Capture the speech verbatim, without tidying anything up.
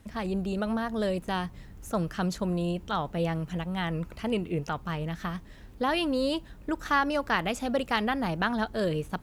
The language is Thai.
ค่ะยินดีมากๆเลยจะส่งคำชมนี้ต่อไปยังพนักงานท่านอื่นๆต่อไปนะคะแล้วอย่างนี้ลูกค้ามีโอกาสได้ใช้บริการด้านไหนบ้างแล้วเอ่ย